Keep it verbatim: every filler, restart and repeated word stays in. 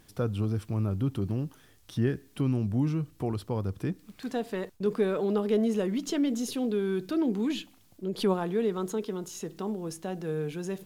Stade Joseph Moina de Thonon, qui est Thonon Bouge pour le sport adapté. Tout à fait. Donc euh, on organise la huitième édition de Thonon Bouge, donc qui aura lieu les vingt-cinq et vingt-six septembre au stade Joseph